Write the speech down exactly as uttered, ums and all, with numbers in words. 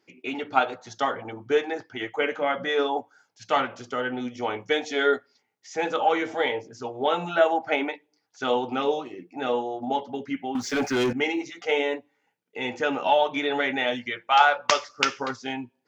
in your pocket to start a new business, pay your credit card bill, to start to start a new joint venture. Send it to all your friends. It's a one level payment, so no, you know, multiple people. Send it to as many as you can, and tell them to all get in right now. You get five bucks per person